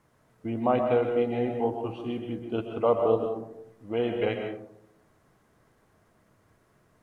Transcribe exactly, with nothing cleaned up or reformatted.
We might have been able to see with the trouble way back.